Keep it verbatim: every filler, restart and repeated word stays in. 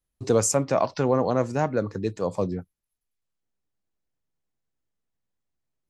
كنت بستمتع اكتر وانا وانا في دهب لما كانت الدنيا بتبقى فاضيه.